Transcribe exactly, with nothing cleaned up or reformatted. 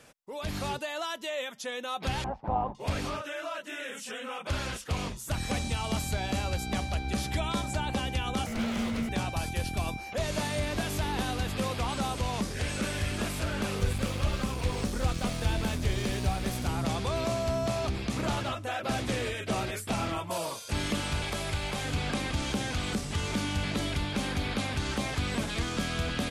Ой, ходила дівчина бережком, ой, ходила дівчина бережком, заганяла селезня батіжком, заганяла селезня батіжком. Іде, іде селезню додому, іде, іде селезню додому. Продам тебе дідові старому, продам тебе дідові старому.